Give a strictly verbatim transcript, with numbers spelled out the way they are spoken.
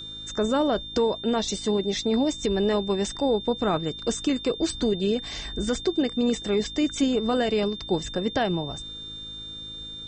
сказала, то наші сьогоднішні гості мене обов'язково поправлять, оскільки у студії заступник міністра юстиції Валерія Лутковська. Вітаємо вас.